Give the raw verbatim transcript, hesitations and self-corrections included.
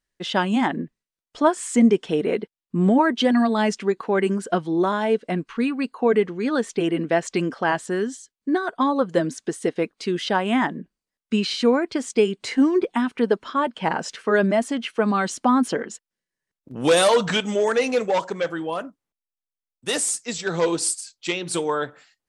Cheyenne, plus syndicated, more generalized recordings of live and pre-recorded real estate investing classes, not all of them specific to Cheyenne. Be sure to stay tuned after the podcast for a message from our sponsors. Well, good morning and welcome, everyone. This is your host, James Orr,